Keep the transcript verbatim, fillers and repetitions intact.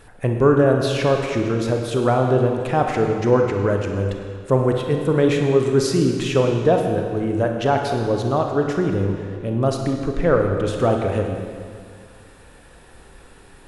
and Berdan's sharpshooters had surrounded and captured a Georgia regiment, from which information was received showing definitely that Jackson was not retreating and must be preparing to strike a heavy.